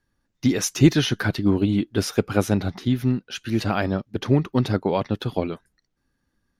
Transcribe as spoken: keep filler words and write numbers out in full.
Die ästhetische Kategorie des Repräsentativen spielte eine betont untergeordnete Rolle.